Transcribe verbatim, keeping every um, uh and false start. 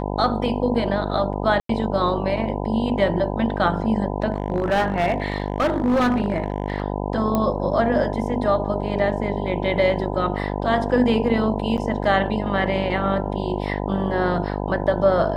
अब देखोगे ना, अब वाले जो गांव में भी डेवलपमेंट काफी हद तक हो रहा है और हुआ भी है। तो और जैसे जॉब वगैरह से रिलेटेड है जो काम, तो आजकल देख रहे हो कि सरकार भी हमारे यहाँ की न, मतलब